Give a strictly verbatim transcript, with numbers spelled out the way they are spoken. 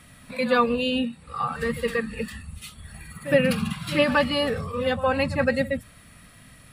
के जाऊंगी और ऐसे करके फिर छः बजे या पौने छः बजे फिर